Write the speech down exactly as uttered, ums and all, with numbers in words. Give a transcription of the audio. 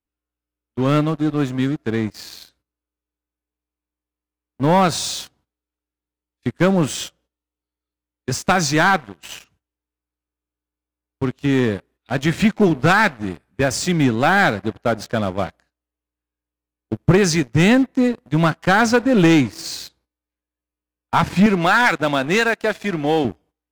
do ano de dois mil e três. Nós ficamos extasiados, porque a dificuldade de assimilar, deputado Scanavaca, o presidente de uma casa de leis afirmar da maneira que afirmou